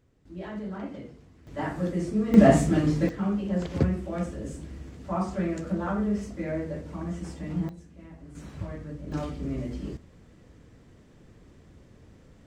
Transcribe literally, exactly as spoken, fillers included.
We are delighted that with this new investment, the county has joined forces, fostering a collaborative spirit that promises to enhance care and support within our community.